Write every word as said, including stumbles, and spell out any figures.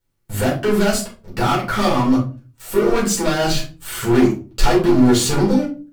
vectorvest dot com forward slash free. Type in your symbol